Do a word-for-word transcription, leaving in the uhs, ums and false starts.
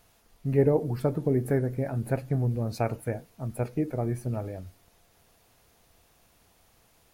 Gero gustatuko litzaidake antzerki munduan sartzea, antzerki tradizionalean.